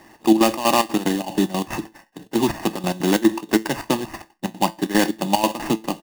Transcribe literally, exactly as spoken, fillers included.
tuulekaara kööriabinõusid, et tõhustada nende leviku tõkestamist ning motiveerida maakasutajaid